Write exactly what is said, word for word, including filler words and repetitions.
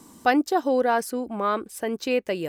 पञ्चहोरासु मां सञ्चेतय।